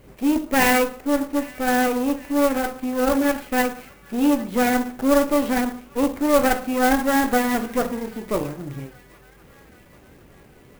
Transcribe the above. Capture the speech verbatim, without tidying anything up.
Kipály, kurtepály, ikurapion arsaj, kipjant, kurtejant, ikurapion zabaj, ikurapion zabaj.